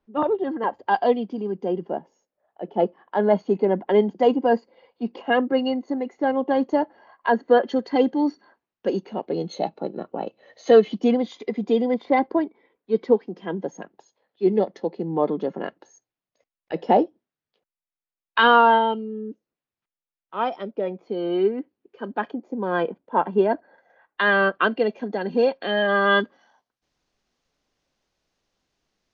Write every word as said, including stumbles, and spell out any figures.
Variable different apps are only dealing with Dataverse, okay? Unless you're going to, and in Dataverse, you can bring in some external data as virtual tables, but you can't bring in SharePoint that way. So if you're dealing with if you're dealing with SharePoint, you're talking Canvas apps. You're not talking model-driven apps, okay? Um, I am going to come back into my part here, and I'm going to come down here and